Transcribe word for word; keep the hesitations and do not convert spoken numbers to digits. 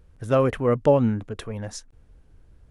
as though it were a bond between us.